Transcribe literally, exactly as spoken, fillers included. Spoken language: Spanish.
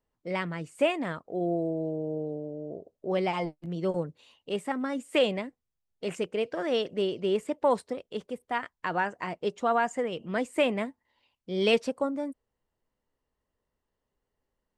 La maicena o, o el almidón. Esa maicena, el secreto de, de- de ese postre es que está a bas- a- hecho a base de maicena, leche condensada